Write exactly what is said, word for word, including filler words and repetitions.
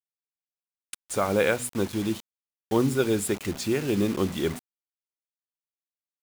Zuallererst natürlich unsere Sekretärinnen und die